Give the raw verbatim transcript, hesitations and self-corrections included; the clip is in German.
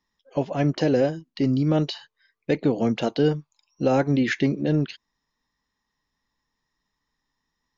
Auf einem Teller, den niemand weggeräumt hatte, lagen die stinkenden